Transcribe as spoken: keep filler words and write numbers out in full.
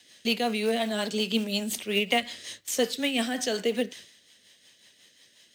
दिल्ली का व्यू है, अनारकली की मेन स्ट्रीट है। सच में यहाँ चलते फिर